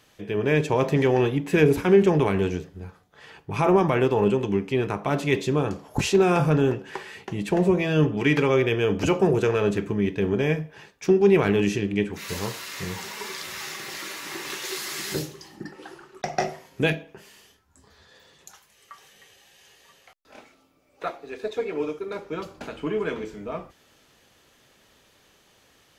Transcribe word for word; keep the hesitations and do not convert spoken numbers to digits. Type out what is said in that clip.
때문에 저 같은 경우는 이틀에서 삼 일 정도 말려줍니다. 뭐 하루만 말려도 어느 정도 물기는 다 빠지겠지만 혹시나 하는 이 청소기는 물이 들어가게 되면 무조건 고장나는 제품이기 때문에 충분히 말려주시는 게 좋고요. 네. 자, 이제 세척이 모두 끝났고요. 자, 조립을 해보겠습니다.